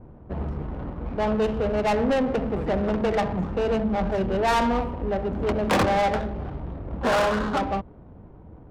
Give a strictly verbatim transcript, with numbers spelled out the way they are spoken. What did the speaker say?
donde generalmente, especialmente las mujeres, nos relegamos, lo que tiene que ver con la